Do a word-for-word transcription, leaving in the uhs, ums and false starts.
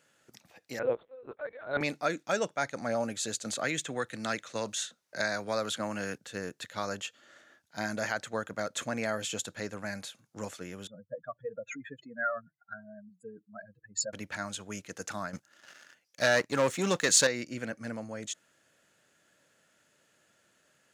Yeah, look, I I mean, I, I look back at my own existence. I used to work in nightclubs uh, while I was going to, to, to college, and I had to work about twenty hours just to pay the rent, roughly. It was I got paid about three fifty an hour, and the, I had to pay seventy pounds a week at the time. Uh, you know, if you look at, say, even at minimum wage,